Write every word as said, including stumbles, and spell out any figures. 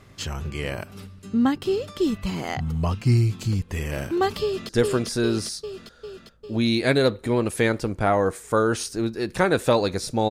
Changia. Mage Geetha. Mage Geetha. Mage differences. We ended up going to Phantom Power first. It, was, it kind of felt like a small